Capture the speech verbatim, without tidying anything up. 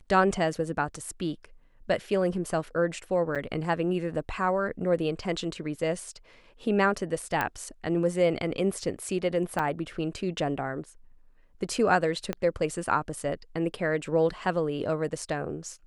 Dantes was about to speak, but feeling himself urged forward and having neither the power nor the intention to resist, he mounted the steps and was in an instant seated inside between two gendarmes. The two others took their places opposite, and the carriage rolled heavily over the stones.